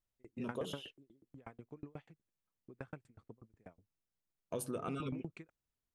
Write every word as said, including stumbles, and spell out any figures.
يعني انا نقاش. يعني كل واحد ودخل في الاختبار بتاعه. اصل انا هو لما ممكن